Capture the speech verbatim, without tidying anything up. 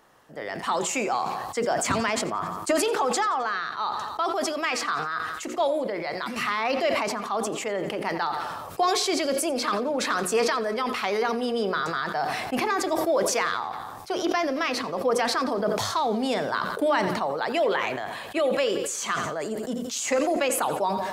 的人跑去哦，这个强买什么酒精口罩啦，哦，包括这个卖场啊，去购物的人啊，排队排成好几圈的，你可以看到，光是这个进场、入场、结账的这样排的这样密密麻麻的，你看到这个货架哦。就一般的卖场的货架上头的泡面啦、罐头啦，又来了，又被抢了一一全部被扫光，